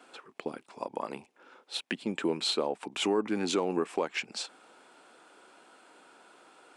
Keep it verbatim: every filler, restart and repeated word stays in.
replied Clavani, speaking to himself, absorbed in his own reflections.